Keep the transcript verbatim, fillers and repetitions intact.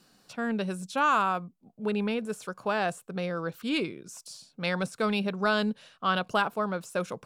return to his job, when he made this request, the mayor refused. Mayor Moscone had run on a platform of social